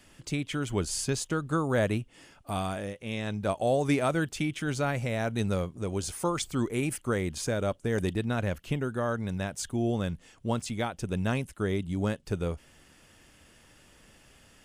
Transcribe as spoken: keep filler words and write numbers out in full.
Teachers was Sister Goretti, uh, and uh, all the other teachers I had in the that was first through eighth grade set up there. They did not have kindergarten in that school, and once you got to the ninth grade, you went to the